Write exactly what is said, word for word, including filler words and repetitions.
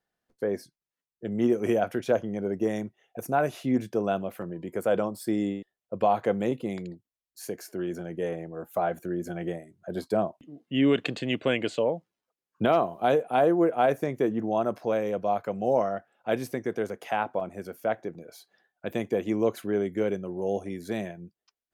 face immediately after checking into the game. It's not a huge dilemma for me because I don't see Ibaka making six threes in a game or five threes in a game. I just don't. You would continue playing Gasol? No, I, I would. I think that you'd want to play Ibaka more. I just think that there's a cap on his effectiveness. I think that he looks really good in the role he's in.